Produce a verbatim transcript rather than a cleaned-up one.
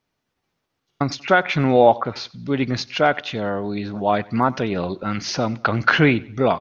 Construction workers building a structure with white material and some concrete blocks.